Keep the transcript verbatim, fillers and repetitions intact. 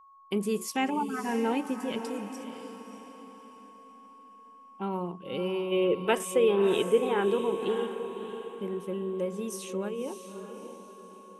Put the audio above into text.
انتي تسمعي طبعا على النوادي دي اكيد. اه إيه بس يعني الدنيا عندهم ايه، في ال- في اللذيذ شوية.